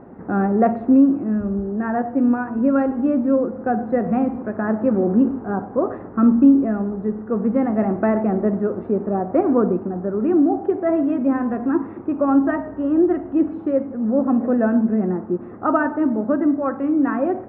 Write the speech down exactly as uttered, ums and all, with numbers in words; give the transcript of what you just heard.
लक्ष्मी, नारसिम्हा, ये वाले ये जो स्कल्पचर हैं इस प्रकार के वो भी आपको हम्पी जिसको विजयनगर एम्पायर के अंदर जो क्षेत्र आते हैं वो देखना ज़रूरी है। मुख्यतः ये ध्यान रखना कि कौन सा केंद्र किस क्षेत्र वो हमको लर्न रहना चाहिए। अब आते हैं बहुत इंपॉर्टेंट नायक